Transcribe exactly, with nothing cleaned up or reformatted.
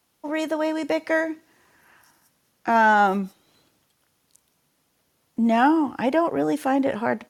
read the way we bicker? Um, no, I don't really find it hard